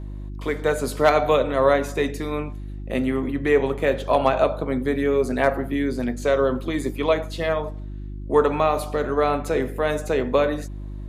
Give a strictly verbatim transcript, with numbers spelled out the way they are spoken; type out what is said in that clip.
click that subscribe button. All right, stay tuned, and you, you'll be able to catch all my upcoming videos and app reviews and et cetera. And please, if you like the channel, word of mouth, spread it around, tell your friends, tell your buddies.